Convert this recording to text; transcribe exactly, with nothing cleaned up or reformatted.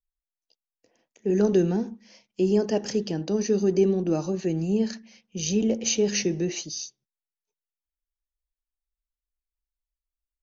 Le lendemain, ayant appris qu'un dangereux démon doit revenir, Giles cherche Buffy.